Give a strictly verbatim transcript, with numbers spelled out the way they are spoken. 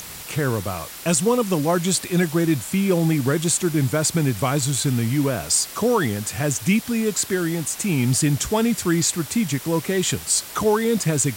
care about. As one of the largest integrated fee-only registered investment advisors in the U S, Corient has deeply experienced teams in twenty-three strategic locations. Corient has